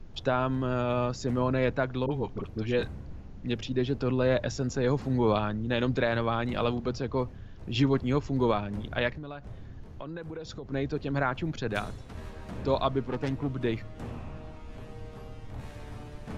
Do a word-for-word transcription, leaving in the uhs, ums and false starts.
ptám uh, Simeone je tak dlouho, protože mně přijde, že tohle je esence jeho fungování, nejenom trénování, ale vůbec jako životního fungování. A jakmile on nebude schopný to těm hráčům předat, to, aby pro ten klub dej